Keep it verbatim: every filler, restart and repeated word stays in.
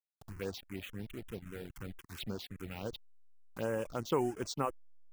investigation into it, and uh, trying to dismiss and deny it. Uh, and so it's not